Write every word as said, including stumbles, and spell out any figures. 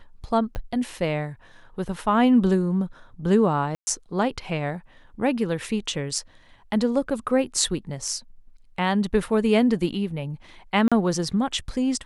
plump and fair, with a fine bloom, blue eyes, light hair, regular features, and a look of great sweetness. And before the end of the evening, Emma was as much pleased